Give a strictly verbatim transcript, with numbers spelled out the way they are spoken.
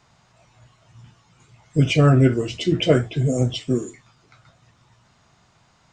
The tourniquet was too tight to unscrew.